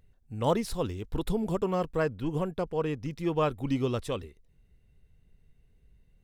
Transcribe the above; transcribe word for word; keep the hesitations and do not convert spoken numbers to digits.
Norris হলে প্রথম ঘটনার প্রায় দু'ঘণ্টা পরে দ্বিতীয়বার গুলিগোলা চলে।